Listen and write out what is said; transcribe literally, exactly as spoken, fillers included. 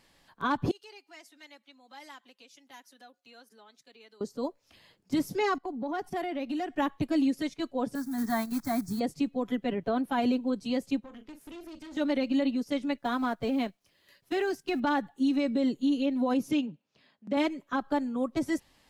आप ही के रिक्वेस्ट पे मैंने अपनी mobile application tax without tears launch करी है दोस्तों, जिसमें आपको बहुत सारे रेगुलर प्रैक्टिकल यूसेज के कोर्सेज मिल जाएंगे, चाहे जीएसटी पोर्टल पे रिटर्न फाइलिंग हो, जीएसटी पोर्टल के फ्री फीचर्स जो में रेगुलर यूसेज में काम आते हैं, फिर उसके बाद ई वे बिल, ई इनवॉइसिंग, देन आपका नोटिस,